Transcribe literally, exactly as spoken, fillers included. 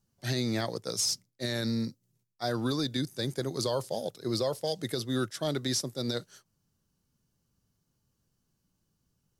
hanging out with us. And I really do think that it was our fault. It was our fault because we were trying to be something that